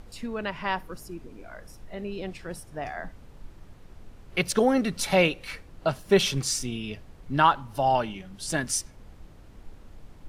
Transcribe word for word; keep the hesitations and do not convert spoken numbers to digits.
two and a half receiving yards. Any interest there? It's going to take efficiency, not volume, since